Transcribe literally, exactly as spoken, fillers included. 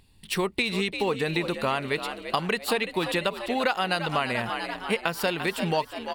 ਛੋਟੀ ਜਿਹੀ ਭੋਜਨ ਦੀ ਦੁਕਾਨ ਵਿੱਚ ਅੰਮ੍ਰਿਤਸਰੀ ਕੁਲਚੇ ਦਾ ਪੂਰਾ ਆਨੰਦ ਮਾਣਿਆ। ਇਹ ਅਸਲ ਵਿੱਚ ਮੌਕੇ